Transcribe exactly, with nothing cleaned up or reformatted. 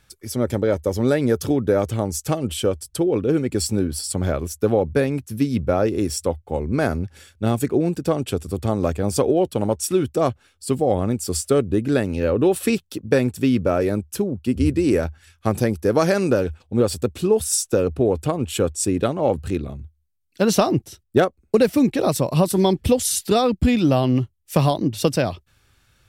som jag kan berätta, som länge trodde att hans tandkött tålde hur mycket snus som helst. Det var Bengt Wiberg i Stockholm. Men när han fick ont i tandköttet och tandläkaren sa åt honom att sluta, så var han inte så stöddig längre. Och då fick Bengt Wiberg en tokig idé. Han tänkte, vad händer om jag sätter plåster på tandköttsidan av prillan? Är det sant? Ja. Och det funkar alltså? Alltså man plåstrar prillan för hand, så att säga?